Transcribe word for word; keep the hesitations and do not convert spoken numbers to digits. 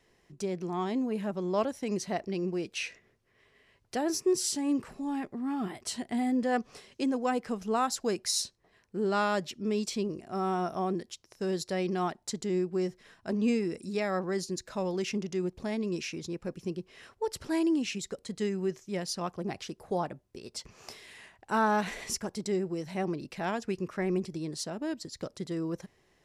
deadline. We have a lot of things happening which doesn't seem quite right. And um, in the wake of last week's large meeting uh, on Thursday night to do with a new Yarra Residents Coalition to do with planning issues, and you're probably thinking, what's planning issues got to do with yeah, cycling? Actually, quite a bit. Uh, it's got to do with how many cars we can cram into the inner suburbs. It's got to do with